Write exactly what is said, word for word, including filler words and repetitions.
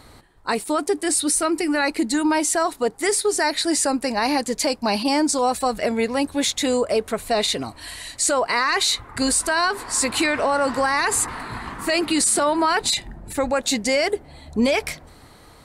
I thought that this was something that I could do myself, but this was actually something I had to take my hands off of and relinquish to a professional. So Ash, Gustav, Secured Auto Glass, thank you so much for what you did. Nick,